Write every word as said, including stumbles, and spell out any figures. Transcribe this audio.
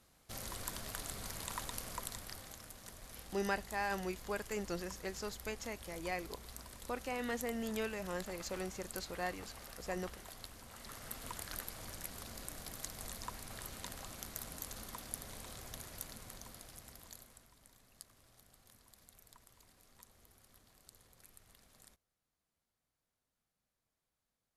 muy marcada, muy fuerte, entonces él sospecha de que hay algo, porque además el niño lo dejaban salir solo en ciertos horarios, o sea, él no...